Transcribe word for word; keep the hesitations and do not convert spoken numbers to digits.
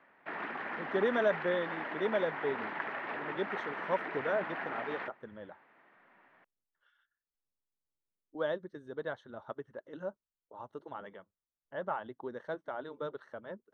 كريمه لباني كريمه لباني. انا ما جبتش الخفق ده، جبت العاديه بتاعت المالح. وعلبه الزبادي عشان لو حبيت تتقلها، وحطيتهم على جنب. عيب عليك. ودخلت عليهم بقى بالخامات